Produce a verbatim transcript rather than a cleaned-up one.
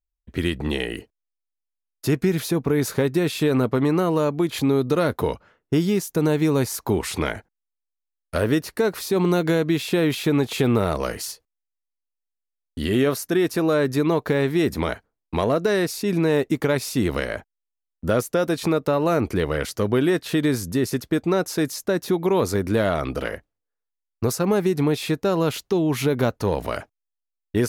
перед ней. Теперь все происходящее напоминало обычную драку, и ей становилось скучно. А ведь как все многообещающе начиналось. Ее встретила одинокая ведьма, молодая, сильная и красивая. Достаточно талантливая, чтобы лет через десять-пятнадцать стать угрозой для Андры. Но сама ведьма считала, что уже готова. И